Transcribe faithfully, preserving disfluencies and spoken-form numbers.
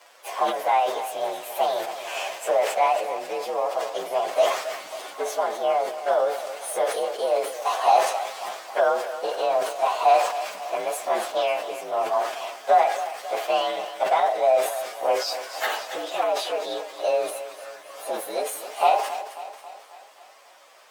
homozygous and insane. So that is a visual example. This one here is both, so it is a het. Both, it is a het. And this one here is normal. But the thing about this, which can be kind of tricky, is since this het